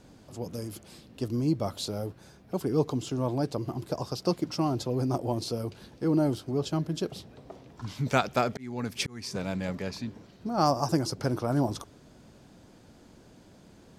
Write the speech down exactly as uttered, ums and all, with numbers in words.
of what they've given me back. So hopefully it will come sooner rather than later. I'm, I'm, I'll still keep trying until I win that one. So who knows? World Championships. that that'd be one of choice then, Andy, I'm guessing. Well, I think that's the pinnacle anyone's.